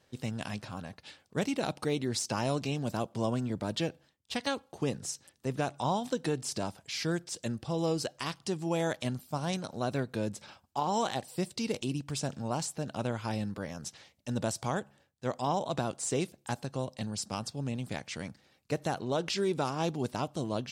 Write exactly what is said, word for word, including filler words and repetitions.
Everything iconic. Ready to upgrade your style game without blowing your budget? Check out Quince. They've got all the good stuff, shirts and polos, activewear, and fine leather goods, all at fifty to eighty percent less than other high-end brands. And the best part? They're all about safe, ethical, and responsible manufacturing. Get that luxury vibe without the luxury